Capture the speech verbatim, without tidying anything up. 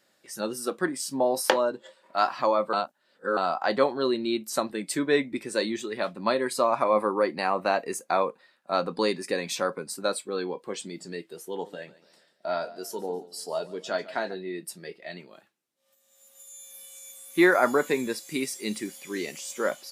So now this is a pretty small sled, uh, however, uh, I don't really need something too big because I usually have the miter saw. However, right now that is out. Uh, the blade is getting sharpened, so that's really what pushed me to make this little thing, uh, this little sled, which I kind of needed to make anyway. Here I'm ripping this piece into three inch strips.